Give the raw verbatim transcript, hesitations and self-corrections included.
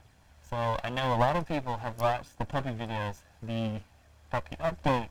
So I know a lot of people have watched the puppy videos, the puppy update